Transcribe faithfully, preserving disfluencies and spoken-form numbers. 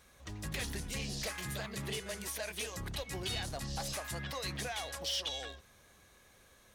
Каждый день, как экзамен, время не сорвет. Кто был рядом, остался, кто играл, ушел.